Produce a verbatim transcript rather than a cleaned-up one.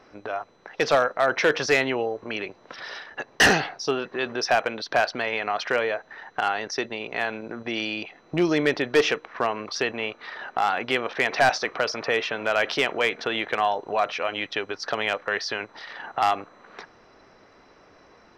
And, uh, it's our, our church's annual meeting. So this happened this past May in Australia, uh, in Sydney, and the newly minted bishop from Sydney uh, gave a fantastic presentation that I can't wait till you can all watch on YouTube. It's coming out very soon. Um,